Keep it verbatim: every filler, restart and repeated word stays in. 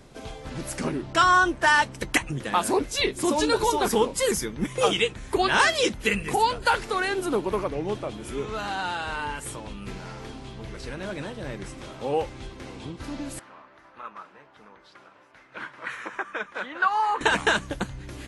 ぶつかる。コンタクトガンみたいな。あ、そっちそっちのコンタクト。そっちですよ。目入れ、何言ってんですか。コンタクトレンズのことかと思ったんです。うわー、そんな僕が知らないわけないじゃないですか。お、本当ですか。まあまあね、昨日知った。昨日か